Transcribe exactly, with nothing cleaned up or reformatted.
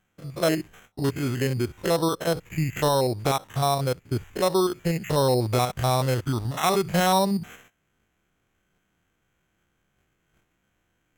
website, which is again discover s t charles dot com. That's discover st charles dot com. If you're from out of town,